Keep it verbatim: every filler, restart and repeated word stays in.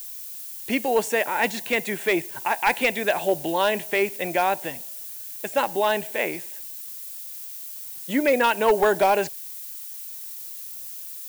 People will say, I just can't do faith. I, I can't do that whole blind faith in God thing. It's not blind faith. You may not know where God is.